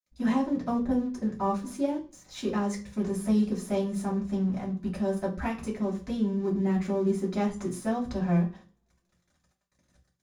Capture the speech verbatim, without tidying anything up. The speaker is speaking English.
You haven't opened an office yet? She asked for the sake of saying something and because a practical theme would naturally suggest itself to her.